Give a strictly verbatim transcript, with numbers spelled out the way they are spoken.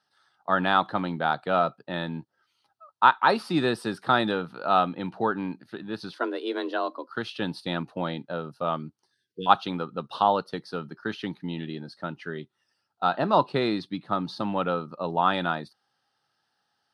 are now coming back up. And I, I see this as kind of um, important. This is from the evangelical Christian standpoint of um, watching the, the politics of the Christian community in this country. Uh, M L K has become somewhat of a lionized